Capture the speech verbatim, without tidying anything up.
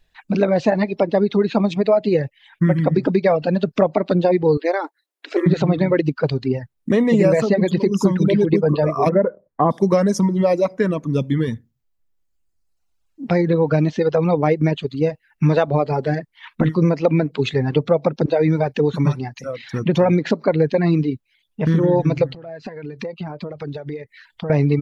मतलब ऐसा है ना कि पंजाबी थोड़ी समझ में तो आती है, हम्म बट हम्म, कभी हम्म। कभी क्या होता है ना, तो प्रॉपर पंजाबी बोलते हैं ना, तो फिर मुझे समझने में बड़ी दिक्कत होती है। नहीं नहीं, लेकिन ऐसा वैसे अगर कुछ जैसे मतलब कोई समझने टूटी में फूटी देखो, पंजाबी बोले, अगर आपको गाने समझ में आ जाते हैं ना पंजाबी में। भाई देखो गाने से बताऊं ना, वाइब मैच होती है, मजा बहुत आता है। बट हम्म, कोई मतलब मत पूछ लेना, जो प्रॉपर पंजाबी में गाते हैं वो समझ नहीं आते। अच्छा अच्छा जो अच्छा। थोड़ा मिक्सअप कर लेते हैं ना हिंदी, या हम्म फिर हम्म वो हम्म, मतलब हम्म। थोड़ा ऐसा कर लेते हैं कि हाँ थोड़ा पंजाबी है, थोड़ा हिंदी